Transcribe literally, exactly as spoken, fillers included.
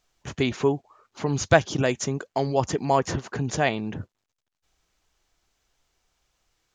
people from speculating on what it might have contained.